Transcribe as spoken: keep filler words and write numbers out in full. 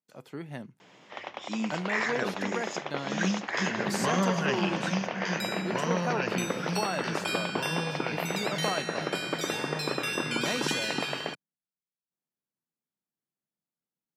uh, through him. He's and may wish to recognize the set of rules which will help you acquire this drug if you abide by them. You may say,